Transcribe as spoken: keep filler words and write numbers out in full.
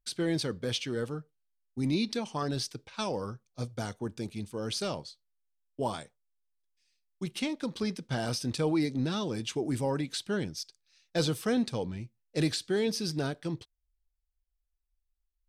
experience our best year ever, we need to harness the power of backward thinking for ourselves. Why? We can't complete the past until we acknowledge what we've already experienced. As a friend told me, an experience is not complete